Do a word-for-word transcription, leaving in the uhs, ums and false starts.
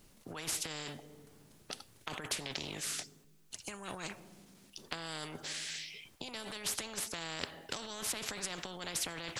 wasted opportunities. In what way? Um, you know, there's things that, oh, well, let's say, for example, when I started